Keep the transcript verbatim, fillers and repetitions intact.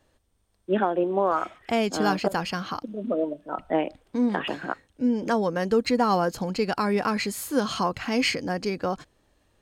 你好，林默。哎，曲老师，早上好。听众朋友们好。哎，嗯，早上好。嗯，那我们都知道啊，从这个二月二十四号开始呢，这个